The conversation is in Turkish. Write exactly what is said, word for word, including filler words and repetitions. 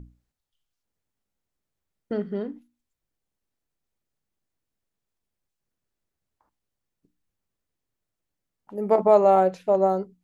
Hı hı. Babalar falan.